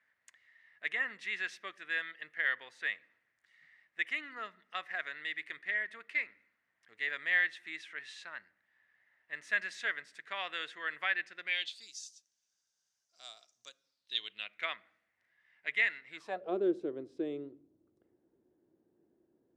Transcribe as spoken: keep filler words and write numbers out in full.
Again, Jesus spoke to them in parables, saying, "The kingdom of heaven may be compared to a king who gave a marriage feast for his son, and sent his servants to call those who were invited to the marriage feast. Uh, but they would not come. Again, he sent other servants, saying,